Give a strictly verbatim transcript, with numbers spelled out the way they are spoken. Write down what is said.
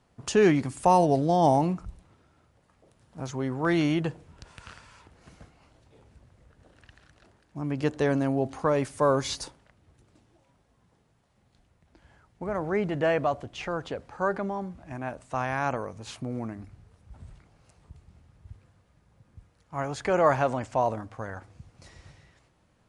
two. You can follow along as we read. Let me get there and then we'll pray first. We're going to read today about the church at Pergamum and at Thyatira this morning. All right, let's go to our Heavenly Father in prayer.